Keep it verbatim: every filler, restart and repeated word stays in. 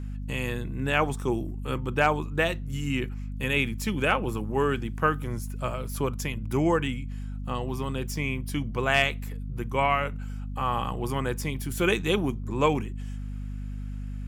and that was cool. Uh, but that was that year in eighty-two. That was a worthy Perkins uh, sort of team. Doherty uh, was on that team too. Black, the guard, uh, was on that team too. So they they were loaded.